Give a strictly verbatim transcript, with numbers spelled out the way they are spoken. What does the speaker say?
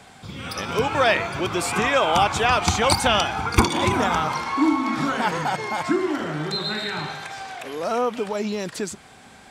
And Oubre with the steal. Watch out, showtime. Hey now. I love the way he anticipates.